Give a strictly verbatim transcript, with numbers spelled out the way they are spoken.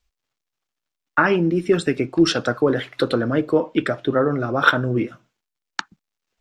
Hay indicios de que Kush atacó el Egipto ptolemaico y capturaron la Baja Nubia.